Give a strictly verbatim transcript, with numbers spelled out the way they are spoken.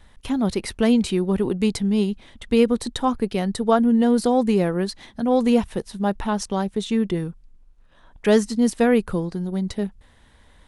cannot explain to you what it would be to me to be able to talk again to one who knows all the errors and all the efforts of my past life as you do. Dresden is very cold in the winter.